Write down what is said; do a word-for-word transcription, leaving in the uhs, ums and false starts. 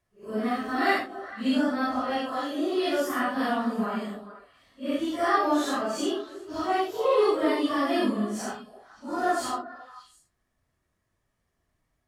यो नातामा विगतमा तपाईँ कहिल्यै मेरो साथमा रहनु भएन। यतिका वर्षपछि तपाईँ किन यो कुरा निकाल्दै हुनुहुन्छ? म त छ